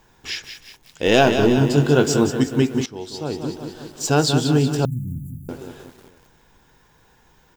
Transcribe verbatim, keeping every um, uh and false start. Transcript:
Eğer dayını takarak sana hükmetmiş olsaydı, sen sözüme itaat